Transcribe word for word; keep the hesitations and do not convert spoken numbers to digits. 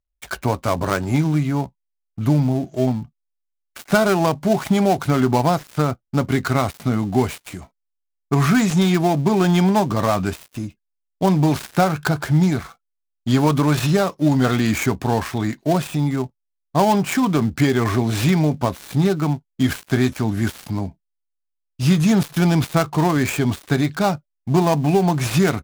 Кто-то обронил ее, думал он. Старый лопух не мог налюбоваться на прекрасную гостью. В жизни его было немного радостей. Он был стар как мир. Его друзья умерли еще прошлой осенью, а он чудом пережил зиму под снегом и встретил весну. Единственным сокровищем старика был обломок зеркала,